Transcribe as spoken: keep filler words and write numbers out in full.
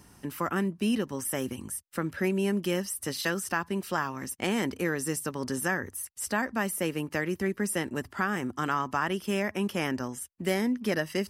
And for unbeatable savings, from premium gifts to show-stopping flowers and irresistible desserts, start by saving thirty-three percent with Prime on all body care and candles. Then get a fifty